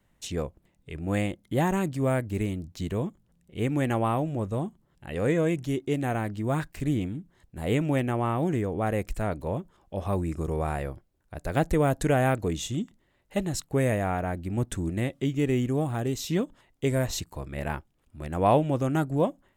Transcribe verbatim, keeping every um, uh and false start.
cio. Imwe ya rangi wa green njiro, ĩ mwena wa umotho, nayo ĩyo ĩngĩ ĩna rangi wa cream na ĩ mwena wa ũrĩo wa rectangle o hau igũrũ wayo. Gatagatĩ wa triangle ici hena square ya rangi mũtune ĩigĩrĩirwo harĩ cio ĩgacikomera. Mwena wa umotho naguo